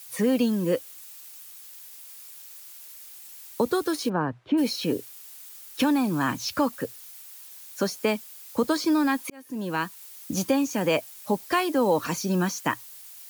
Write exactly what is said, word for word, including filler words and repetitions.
ツーリング。おととしは九州、去年は四国、そして今年の夏休みは自転車で北海道を走りました。